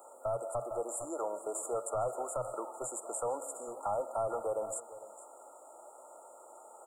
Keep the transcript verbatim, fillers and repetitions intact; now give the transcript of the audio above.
Bei der Kategorisierung des C O zwei Fußabdrucks ist besonders die Einteilung der